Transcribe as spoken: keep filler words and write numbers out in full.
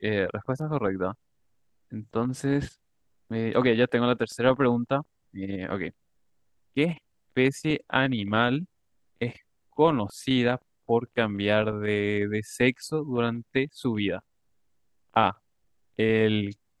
Eh, respuesta correcta. Entonces, eh, ok, ya tengo la tercera pregunta. Eh, ok, ¿qué especie animal es conocida por cambiar de, de sexo durante su vida? A, el